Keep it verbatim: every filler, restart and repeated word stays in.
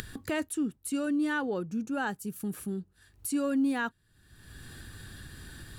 Kẹ́tù tí ó ní àwọ̀ dúdú àti funfun tí ó ní apá